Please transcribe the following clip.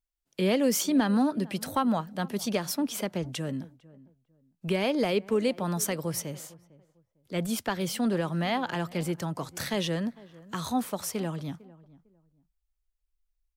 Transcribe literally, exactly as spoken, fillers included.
Et elle aussi maman depuis trois mois d'un petit garçon qui s'appelle John. Gaëlle l'a épaulée pendant sa grossesse. La disparition de leur mère, alors qu'elles étaient encore très jeunes, a renforcé leur lien.